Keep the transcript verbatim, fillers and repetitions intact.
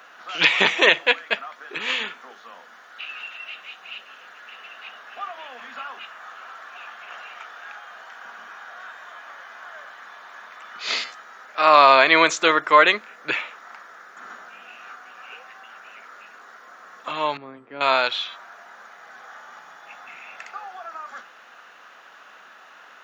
Oh, anyone still recording? Oh my gosh.